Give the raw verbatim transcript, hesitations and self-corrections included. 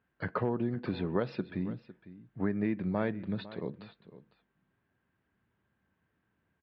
According to the recipe, we need mild mustard.